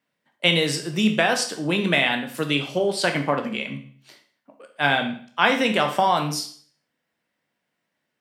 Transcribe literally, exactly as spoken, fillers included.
and is the best wingman for the whole second part of the game. Um, I think Alphonse